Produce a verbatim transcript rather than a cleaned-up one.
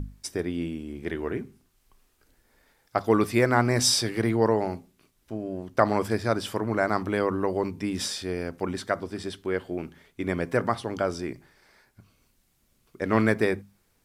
Αστερή Γρήγορη. Ακολουθεί έναν S γρήγορο που τα μονοθέσια της Φόρμουλα ένα πλέον λόγω της ε, πολλής κατοθήσεις που έχουν είναι με τέρμα στον γκαζί. Ενώνεται